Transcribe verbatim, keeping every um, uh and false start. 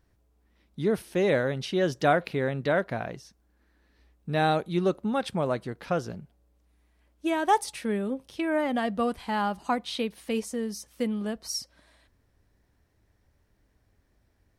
You're fair, and she has dark hair and dark eyes. Now, you look much more like your cousin. Yeah, that's true. Kira and I both have heart-shaped faces, thin lips.